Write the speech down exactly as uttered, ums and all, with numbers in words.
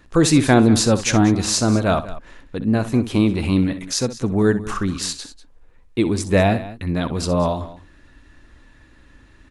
Percy found himself trying to sum it up, but nothing came to him except the word priest. It was that, and that was all.